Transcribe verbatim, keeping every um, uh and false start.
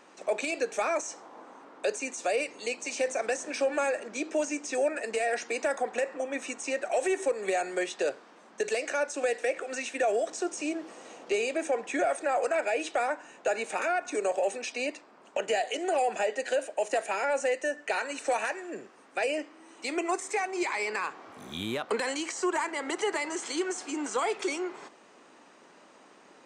Okay, das war's. Ötzi zwei legt sich jetzt am besten schon mal in die Position, in der er später komplett mumifiziert aufgefunden werden möchte. Das Lenkrad zu weit weg, um sich wieder hochzuziehen. Der Hebel vom Türöffner unerreichbar, da die Fahrertür noch offen steht. Und der Innenraumhaltegriff auf der Fahrerseite gar nicht vorhanden. Weil den benutzt ja nie einer. Ja. Und dann liegst du da in der Mitte deines Lebens wie ein Säugling